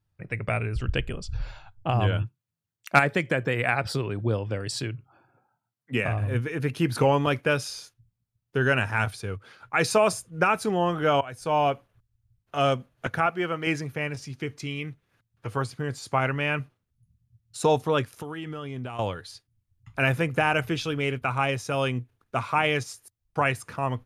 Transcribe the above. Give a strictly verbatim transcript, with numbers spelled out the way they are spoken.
anything about it is ridiculous. Um, yeah. I think that they absolutely will very soon. Yeah, um, if if it keeps going like this, they're gonna have to. I saw not too long ago. I saw a a copy of Amazing Fantasy fifteen, the first appearance of Spider-Man, sold for like three million dollars, and I think that officially made it the highest selling, the highest priced comic